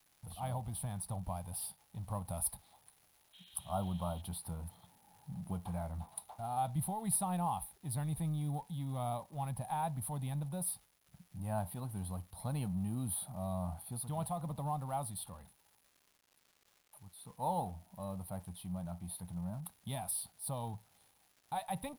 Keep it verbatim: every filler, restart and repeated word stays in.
I hope his fans don't buy this in protest. I would buy it just to whip it at him. Uh, before we sign off, is there anything you you uh, wanted to add before the end of this? Yeah, I feel like there's like plenty of news. Uh, feels like Do you want to talk about the Ronda Rousey story? What's the, oh, uh, the fact that she might not be sticking around? Yes. So I, I think